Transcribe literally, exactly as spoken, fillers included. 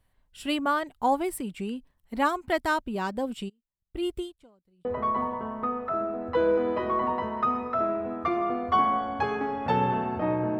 Shriman Owaisiji, Rampratap Yadavji, Preeti Chaudhary.